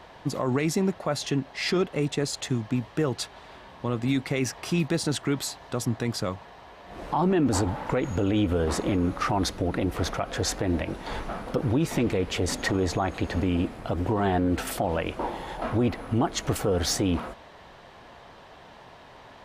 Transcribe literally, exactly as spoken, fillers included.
are raising the question, should H S two be built? One of the U K's key business groups doesn't think so. Our members are great believers in transport infrastructure spending, but we think H S two is likely to be a grand folly. We'd much prefer to see